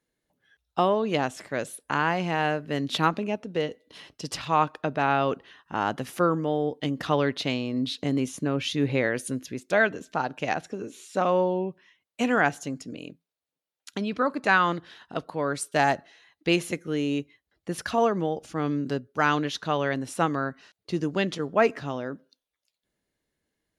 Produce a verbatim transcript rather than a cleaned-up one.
Oh, yes, Chris. I have been chomping at the bit to talk about uh, the fur molt and color change in these snowshoe hares since we started this podcast because it's so interesting to me. And you broke it down, of course, that basically this color molt from the brownish color in the summer to the winter white color